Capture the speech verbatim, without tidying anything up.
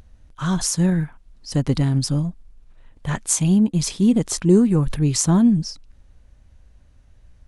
"Ah, sir," said the damsel, "that same is he that slew your three sons."